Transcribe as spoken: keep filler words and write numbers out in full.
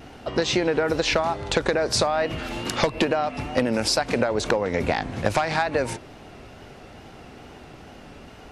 This unit out of the shop, took it outside, hooked it up, and in a second I was going again. If I had to have